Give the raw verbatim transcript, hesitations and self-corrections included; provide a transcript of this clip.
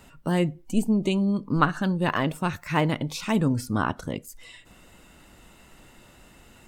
Bei diesen Dingen machen wir einfach keine Entscheidungsmatrix.